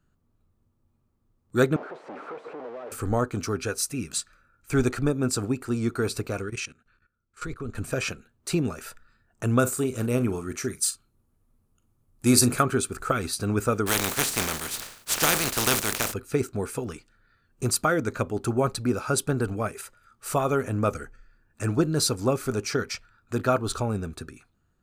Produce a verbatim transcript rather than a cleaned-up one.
Regnum for Mark and Georgette Steeves, through the commitments of weekly Eucharistic adoration, frequent confession, team life, and monthly and annual retreats. These encounters with Christ and with other Regnum Christi members, striving to live their Catholic faith more fully, inspired the couple to want to be the husband and wife, father and mother, and witness of love for the Church that God was calling them to be.